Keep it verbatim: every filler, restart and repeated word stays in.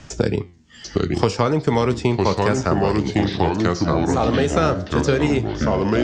داریم. خوشحالیم که ما رو تو این پادکست همراهی می‌کنید. سلام میثم، چطوری؟ سلام